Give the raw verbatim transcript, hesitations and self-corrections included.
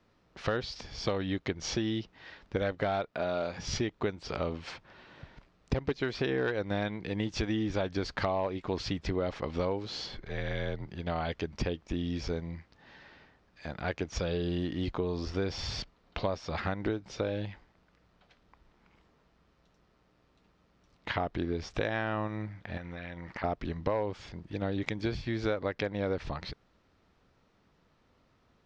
first, so you can see that I've got a sequence of temperatures here, and then in each of these I just call equals C two F of those, and you know I can take these and and I could say equals this plus a hundred, say. Copy this down and then copy them both. You know, you can just use that like any other function.